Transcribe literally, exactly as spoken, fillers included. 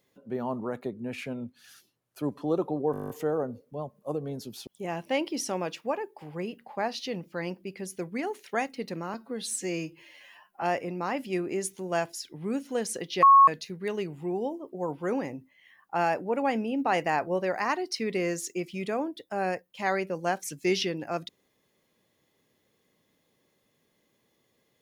beyond recognition through political warfare and, well, other means of... Yeah, thank you so much. What a great question, Frank, because the real threat to democracy, uh, in my view, is the left's ruthless agenda to really rule or ruin. Uh, what do I mean by that? Well, their attitude is if you don't uh, carry the left's vision of